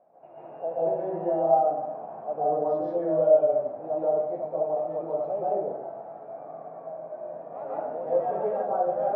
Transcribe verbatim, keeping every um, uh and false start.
Obviously, um, are the ones who uh, the younger kids don't want, don't want to play with. It's a bit like